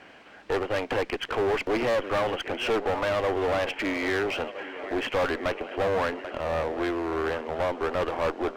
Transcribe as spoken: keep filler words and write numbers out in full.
everything take its course. We have grown a considerable amount over the last few years, and we started making flooring. Uh, we were in the lumber and other hardwood